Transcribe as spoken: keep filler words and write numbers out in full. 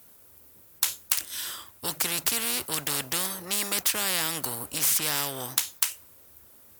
Okirikiri ododo n'ime triangle isi awọ.